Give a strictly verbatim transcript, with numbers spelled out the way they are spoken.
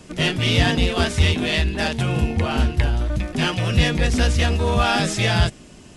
Embiani wasiwenda tu Rwanda na munembesa syangu wasia